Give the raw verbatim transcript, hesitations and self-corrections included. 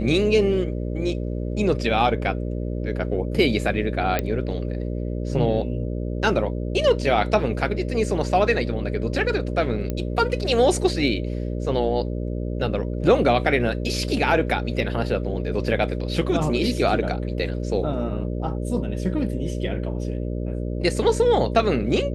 人間に命はあるかというか、こう定義されるかによると思うんだよね。その、なんだろう、命は多分確実にその差は出ないと思うんだけど、どちらかというと多分一般的にもう少し、その、なんだろう、論が分かれるのは意識があるかみたいな話だと思うんだよ。どちらかというと、植物に意識はあるかみたいな。そう。あ、そうだね。植物に意識あるかもしれない。で、そもそも多分人